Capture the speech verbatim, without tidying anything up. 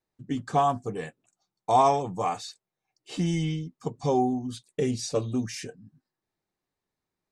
Be confident, all of us, he proposed a solution.